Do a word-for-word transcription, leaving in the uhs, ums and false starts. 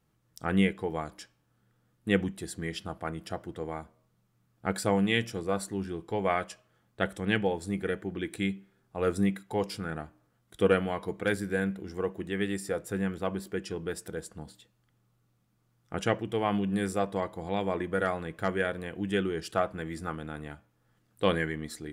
A nie Kováč. Nebuďte smiešná, pani Čaputová. Ak sa o niečo zaslúžil Kováč, tak to nebol vznik republiky, ale vznik Kočnera, ktorému ako prezident už v roku deväťdesiatsedem zabezpečil beztrestnosť. A Čaputová mu dnes za to ako hlava liberálnej kaviárne udeľuje štátne vyznamenania. To nevymyslí.